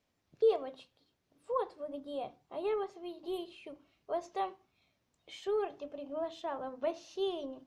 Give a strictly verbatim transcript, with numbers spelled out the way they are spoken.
Девочки, вот вы где, а я вас везде ищу. Вас там Шорти приглашала в бассейне.